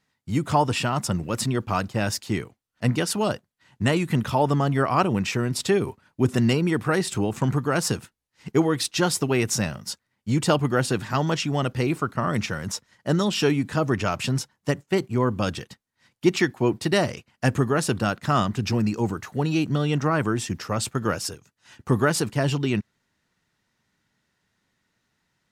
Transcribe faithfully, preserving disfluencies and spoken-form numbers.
You call the shots on what's in your podcast queue. And guess what? Now you can call them on your auto insurance too with the Name Your Price tool from Progressive. It works just the way it sounds. You tell Progressive how much you want to pay for car insurance, and they'll show you coverage options that fit your budget. Get your quote today at Progressive dot com to join the over twenty-eight million drivers who trust Progressive. Progressive Casualty and